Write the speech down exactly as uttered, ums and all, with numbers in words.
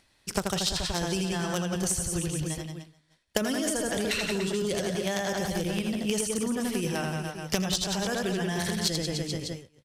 التقى الشحاذين والمتسولين. تميزت أريحة بوجود أغنياء كثيرين يسكنون فيها، كما اشتهرت بالمناخ الجيد.